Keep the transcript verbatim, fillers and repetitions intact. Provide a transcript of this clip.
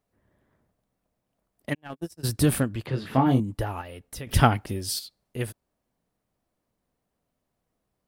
And now this is different because Vine died. TikTok is, if